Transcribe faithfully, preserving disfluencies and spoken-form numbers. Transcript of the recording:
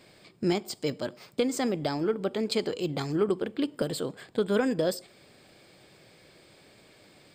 Maths paper. તેની સામે download button છે તો એ ડાઉનલોડ ઉપર ક્લિક કરશો તો ધોરણ દસ